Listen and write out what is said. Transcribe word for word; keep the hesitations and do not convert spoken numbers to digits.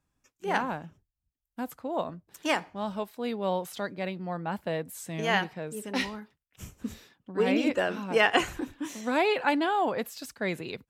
Yeah. yeah. That's cool. Yeah. Well, hopefully we'll start getting more methods soon. Yeah, because even more. Right? We need them. God. Yeah. Right? I know. It's just crazy.